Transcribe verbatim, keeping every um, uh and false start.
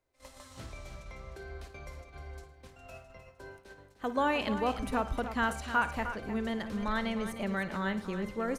Hello and welcome to our podcast, Heart Catholic Women. My name is Emma and I'm here with Rose.